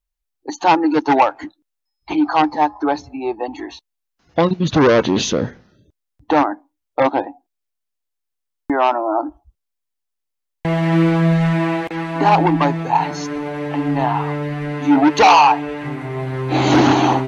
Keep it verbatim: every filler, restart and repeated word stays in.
It's time to get to work. Can you contact the rest of the Avengers? Only Mister Rogers, sir. Darn. Okay. You're on around. That went by fast. And now, you will die!